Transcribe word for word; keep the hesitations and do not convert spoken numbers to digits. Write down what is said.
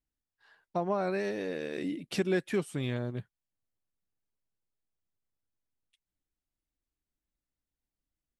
Ama hani kirletiyorsun yani.